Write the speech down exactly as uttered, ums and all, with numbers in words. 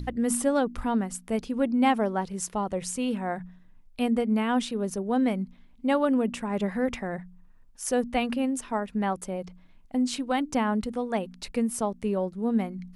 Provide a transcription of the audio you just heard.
But Masilo promised that he would never let his father see her, and that now she was a woman, no one would try to hurt her. So Thakin's heart melted, and she went down to the lake to consult the old woman.